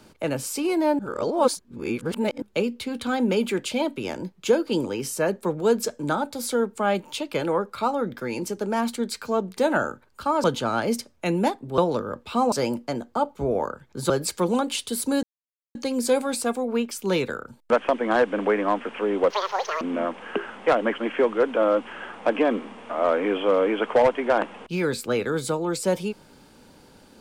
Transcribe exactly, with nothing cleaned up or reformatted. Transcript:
And a C N N journalist, a two-time major champion, jokingly said for Woods not to serve fried chicken or collard greens at the Masters Club dinner, apologized, and met Willer apologizing an uproar. Woods for lunch to smooth things over several weeks later. That's something I had been waiting on for three, what, and, uh, yeah, it makes me feel good. Uh, again, uh, he's, uh, he's a quality guy. Years later, Zoller said he